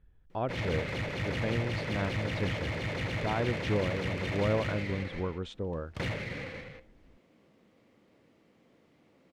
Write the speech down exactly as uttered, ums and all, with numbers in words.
Otto, the famous mathematician, died of joy when the royal emblems were restored.